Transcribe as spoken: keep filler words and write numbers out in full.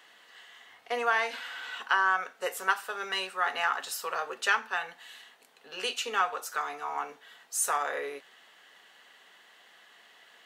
Anyway, um, that's enough for me right now. I just thought I would jump in, let you know what's going on. So